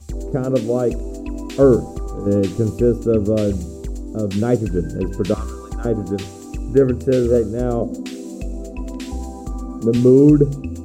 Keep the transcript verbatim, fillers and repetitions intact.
kind of like Earth. It consists of uh, of nitrogen. It's predominantly nitrogen. The difference is right now, the mood